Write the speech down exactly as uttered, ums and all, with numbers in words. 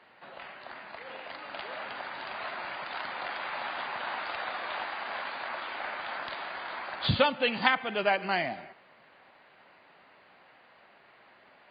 Something happened to that man.